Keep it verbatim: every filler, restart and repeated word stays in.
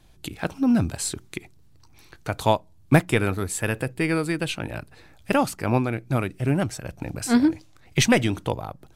ki. Hát mondom, nem vesszük ki. Tehát ha megkérdezem, hogy szeretett téged az édesanyád, erre azt kell mondani, hogy, hogy erről nem szeretnék beszélni. Uh-huh. És megyünk tovább.